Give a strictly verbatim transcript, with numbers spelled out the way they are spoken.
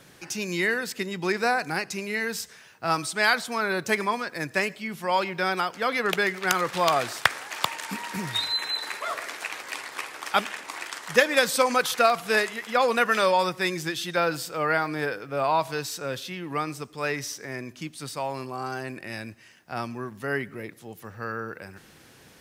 nineteen years, can you believe that? nineteen years. Um, so man, I just wanted to take a moment and thank you for all you've done. I'll, y'all give her a big round of applause. Debbie does so much stuff that y- y'all will never know all the things that she does around the, the office. Uh, she runs the place and keeps us all in line, and um, we're very grateful for her and her.